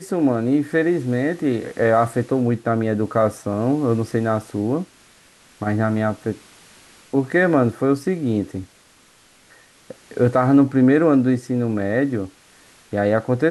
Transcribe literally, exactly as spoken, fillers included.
isso, mano, infelizmente, é, afetou muito na minha educação. Eu não sei na sua, mas na minha. afe- Porque, mano, foi o seguinte: eu tava no primeiro ano do ensino médio, e aí aconteceu.